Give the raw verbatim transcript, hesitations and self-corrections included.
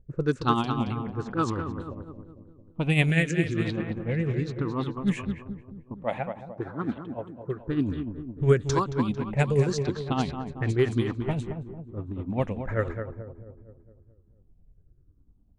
for the time when he would discover himself. For they imagined he was at the very least a Rosicrucian, or perhaps the hermit of Courtene, who had taught me the Kabbalistic science and made me a present of the immortal parallel.